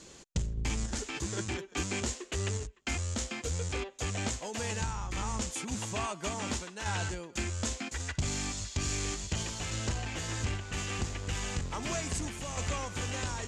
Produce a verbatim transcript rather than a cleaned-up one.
Oh man, I'm, I'm too far gone for now, dude. I'm way too far gone for now.